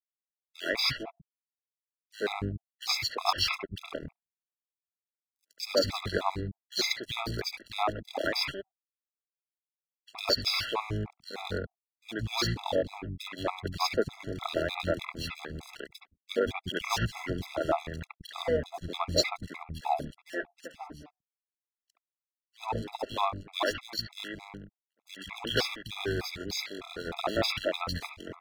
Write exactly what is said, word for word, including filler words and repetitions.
Unterschiedliche Wünsche aller Staaten